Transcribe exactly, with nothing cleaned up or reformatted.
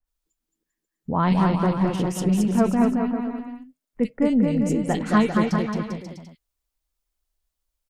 Why have blood pressure screening program? The good news is that hypertension